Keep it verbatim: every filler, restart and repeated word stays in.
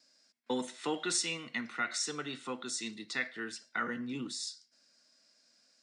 Both focusing and proximity focusing detectors are in use.